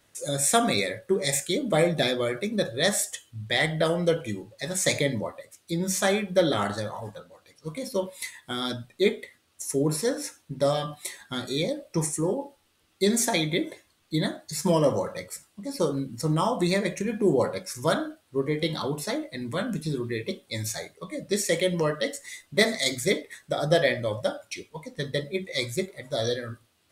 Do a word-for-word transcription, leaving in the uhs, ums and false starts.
uh, some air to escape while diverting the rest back down the tube as a second vortex inside the larger outer vortex. Okay, so uh, it forces the uh, air to flow inside it in a smaller vortex. Okay, so so now we have actually two vortex, one rotating outside and one which is rotating inside. Okay, this second vortex then exit the other end of the tube. Okay, then, then it exit at the other end